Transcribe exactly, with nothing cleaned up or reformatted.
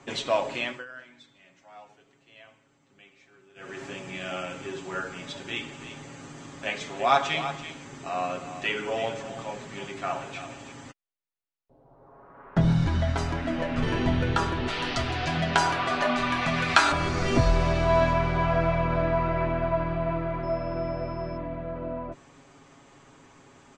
Install cam bearings and trial fit the cam to make sure that everything uh, is where it needs to be. Thanks for watching. Uh, David Rowland from Macomb Community College.